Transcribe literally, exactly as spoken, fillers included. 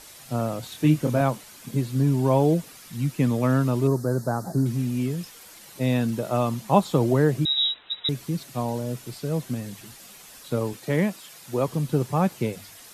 uh, speak about his new role, you can learn a little bit about who he is, and um, also where he takes his call as the sales manager. So, Terrence, welcome to the podcast.